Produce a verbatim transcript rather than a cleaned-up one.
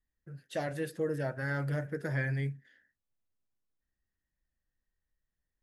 Charges थोड़े ज्यादा है, घर पे तो है नहीं।